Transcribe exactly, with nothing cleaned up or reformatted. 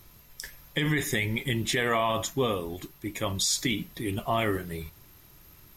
Everything in Gerard's world becomes steeped in irony.